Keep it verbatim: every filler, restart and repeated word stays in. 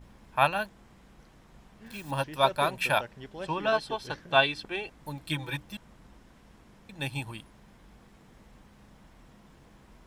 हालांकि महत्वाकांक्षा सोलह सौ सत्ताईस में उनकी मृत्यु नहीं हुई।